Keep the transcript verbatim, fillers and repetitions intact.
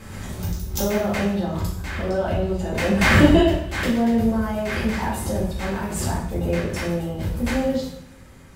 The little angel. The little angel token. One of my contestants from X Factor gave it to me. His name is